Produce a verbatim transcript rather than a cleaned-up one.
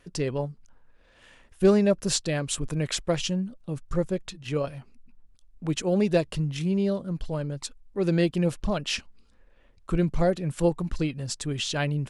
the table, filling up the stamps with an expression of perfect joy, which only that congenial employment or the making of punch could impart in full completeness to his shining